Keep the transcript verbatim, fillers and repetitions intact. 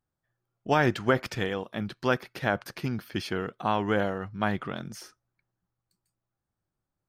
White wagtail and black-capped kingfisher are rare migrants.